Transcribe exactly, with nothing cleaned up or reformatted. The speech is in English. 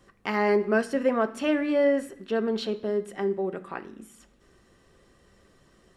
and most of them are terriers, German shepherds, and border collies.